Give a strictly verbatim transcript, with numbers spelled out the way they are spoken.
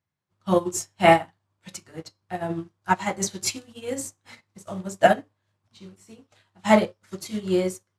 combs, hair, pretty good. Um, I've had this for two years. It's almost done, as you can see. I've had it for two years.